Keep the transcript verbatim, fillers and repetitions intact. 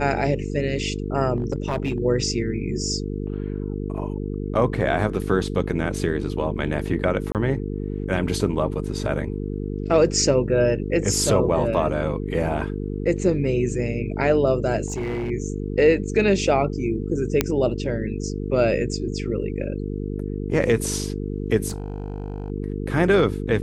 I had finished um, the Poppy War series. Oh, okay. I have the first book in that series as well. My nephew got it for me, and I'm just in love with the setting. Oh, it's so good. It's, it's so, so well good. thought out. Yeah. It's amazing. I love that series. It's gonna shock you because it takes a lot of turns, but it's it's really good. Yeah, it's it's kind of if